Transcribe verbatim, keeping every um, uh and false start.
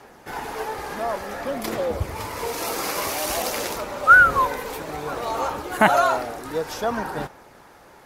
Yetişemem ki.